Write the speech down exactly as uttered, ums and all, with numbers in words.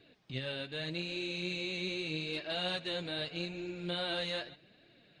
يا بني آدم إما يأتي